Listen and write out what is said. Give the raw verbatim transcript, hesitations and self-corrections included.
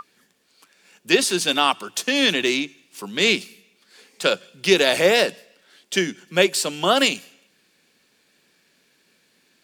This is an opportunity for me to get ahead, to make some money.